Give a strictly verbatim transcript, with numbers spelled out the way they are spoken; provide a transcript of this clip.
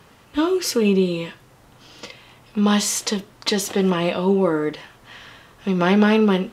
No, sweetie. It must have just been my O word. I mean, my mind went